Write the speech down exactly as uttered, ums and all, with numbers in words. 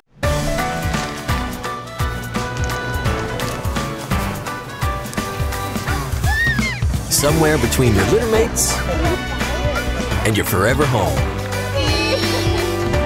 Somewhere between your litter mates and your forever home.